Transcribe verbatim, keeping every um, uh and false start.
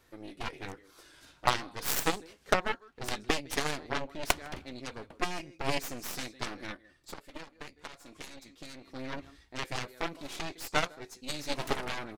when you get here. Um, the sink cover is a big giant one-piece guy, and you have a big basin sink down here. So if you have big pots and pans, you can clean them. And if you have funky shaped stuff, it's easy to get around and